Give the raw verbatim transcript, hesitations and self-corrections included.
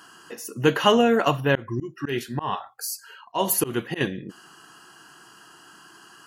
The color of their group rate marks also depends